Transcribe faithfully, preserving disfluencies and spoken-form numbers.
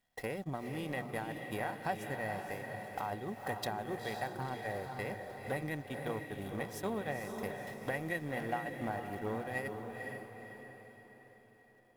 थे, मम्मी ने प्यार किया, हंस रहे थे। आलू कचालू बेटा कहाँ गए थे, बैंगन की टोकरी में सो रहे थे। बैंगन ने लात मारी, रो रहे